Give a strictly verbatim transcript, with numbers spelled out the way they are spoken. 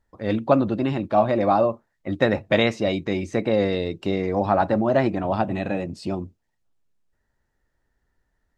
Él, cuando tú tienes el caos elevado, él te desprecia y te dice que, que ojalá te mueras y que no vas a tener redención.